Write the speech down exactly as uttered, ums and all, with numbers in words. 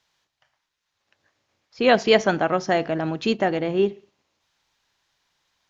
Sí o sí a Santa Rosa de Calamuchita querés ir.